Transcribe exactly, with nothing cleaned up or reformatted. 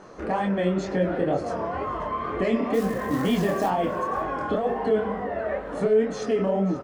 Kein Mensch könnte das denken in dieser Zeit. Trocken, Föhnstimmung.